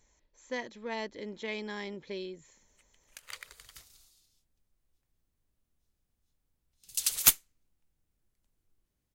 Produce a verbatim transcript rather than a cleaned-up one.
Set red in J nine, please.